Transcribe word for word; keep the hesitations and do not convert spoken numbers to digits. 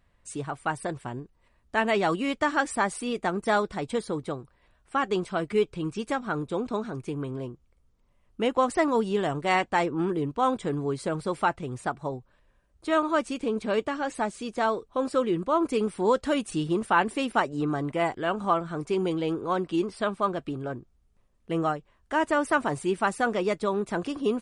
時合法身份。但係由於德克薩斯等州提出訴訟，法庭裁決停止執行總統行政命令。美國新奧爾良嘅第五聯邦巡迴上訴法庭十號將開始聽取德克薩斯州控訴聯邦政府推遲遣返非法移民嘅兩項行政命令案件雙方嘅辯論。另外，加州三藩市發生嘅一宗曾經遣